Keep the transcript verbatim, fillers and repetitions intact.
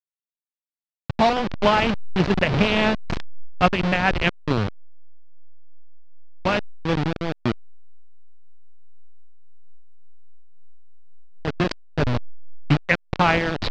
Paul's life is in the hands of a mad emperor. What the Lord? The empire